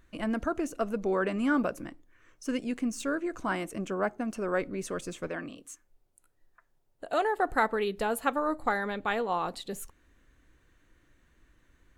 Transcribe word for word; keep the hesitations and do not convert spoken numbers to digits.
and the purpose of the board and the ombudsman, so that you can serve your clients and direct them to the right resources for their needs. The owner of a property does have a requirement by law to disclose